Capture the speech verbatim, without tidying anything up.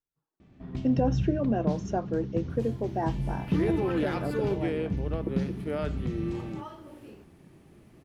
Industrial metals suffered a critical backlash. 그래도 약속에 뭐라도 해줘야지.